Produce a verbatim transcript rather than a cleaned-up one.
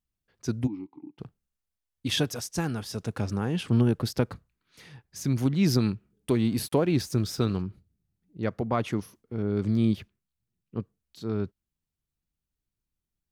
Це дуже круто. І ще ця сцена вся така, знаєш, воно якось так символізм тої історії з цим сином. Я побачив е, в ній от, е,